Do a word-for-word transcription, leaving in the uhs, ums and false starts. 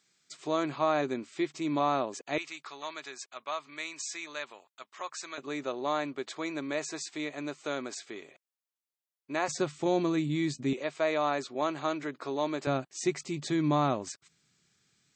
flown higher than fifty miles (eighty kilometers) above mean sea level, approximately the line between the mesosphere and the thermosphere. NASA formerly used the F A I's one hundred kilometer (sixty-two miles)